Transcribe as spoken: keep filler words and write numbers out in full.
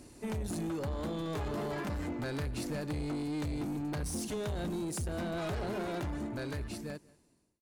Meleklerin meskeni sen, melekler